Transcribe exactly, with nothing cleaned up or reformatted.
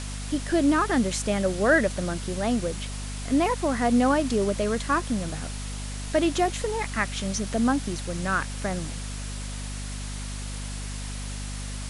He could not understand a word of the monkey language, and therefore had no idea what they were talking about, but he judged from their actions that the monkeys were not friendly.